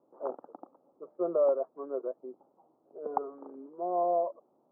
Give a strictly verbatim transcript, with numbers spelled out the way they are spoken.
بسم الله الرحمن الرحیم. ما